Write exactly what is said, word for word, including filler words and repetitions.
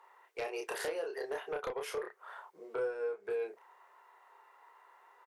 يعني تخيل ان احنا كبشر ب... ب...